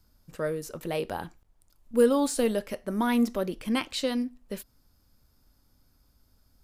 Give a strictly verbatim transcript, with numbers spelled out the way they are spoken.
throes of labour. We'll also look at the mind-body connection, the